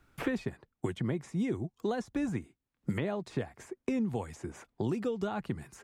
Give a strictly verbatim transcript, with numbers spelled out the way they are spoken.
efficient, which makes you less busy. Mail checks, invoices, legal documents,